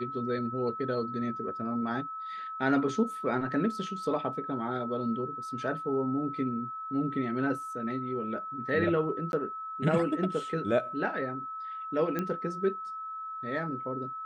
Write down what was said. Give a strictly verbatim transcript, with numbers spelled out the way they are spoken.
يفضل زي ما هو كده والدنيا تبقى تمام معاه. انا بشوف انا كان نفسي اشوف صلاح على فكره معاه بالون دور، بس مش عارف هو ممكن ممكن يعملها السنه دي ولا لا. متهيألي لا لو الانتر لو الانتر كسب لا لا يا عم، لو الانتر كسبت هيعمل الحوار ده.